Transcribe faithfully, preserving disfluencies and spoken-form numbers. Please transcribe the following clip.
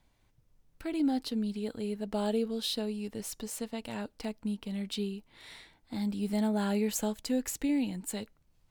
Pretty much immediately, the body will show you this specific out technique energy, and you then allow yourself to experience it.